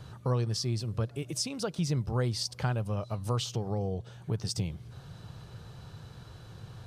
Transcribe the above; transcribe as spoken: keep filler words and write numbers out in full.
early in the season, but it, it seems like he's embraced kind of a, a versatile role with his team.